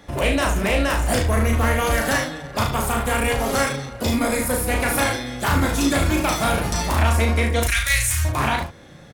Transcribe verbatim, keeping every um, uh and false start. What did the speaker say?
Buenas, nenas. El cuernito ahí lo dejé, pa' pasarte a recoger. Tú me dices qué hay que hacer, ya me chingue el pitafer. Para sentirte otra vez, para...